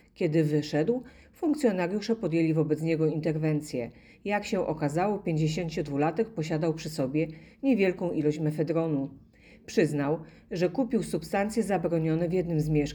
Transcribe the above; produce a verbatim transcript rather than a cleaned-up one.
Kiedy wyszedł, funkcjonariusze podjęli wobec niego interwencję. Jak się okazało, pięćdziesięciodwulatek posiadał przy sobie niewielką ilość mefedronu. Przyznał, że kupił substancje zabronione w jednym z mieszkań